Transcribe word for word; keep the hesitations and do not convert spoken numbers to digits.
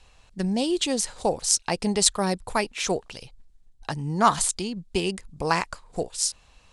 The Major's horse I can describe quite shortly. A nasty, big, black horse.